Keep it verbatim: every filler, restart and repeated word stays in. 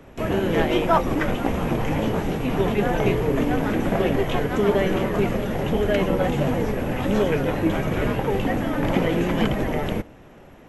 映画結構結構結構すごい東大のクイズ東大のなんか技能のクイズみたいな有名ですね。